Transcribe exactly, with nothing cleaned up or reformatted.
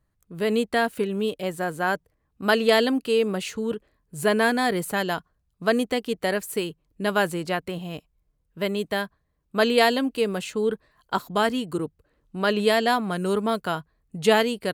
ونیتا فلمی اعزازات ملیالم کے مشہور زنانہ رسالہ ونیتا کی طرف سے نوازے جاتے ہیں ونیتا ملیالم کے مشہور اخباری گروپ ملیالا منورما کا جاری کردہ